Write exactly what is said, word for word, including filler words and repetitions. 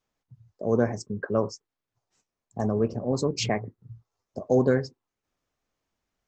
the order has been closed. And we can also check the orders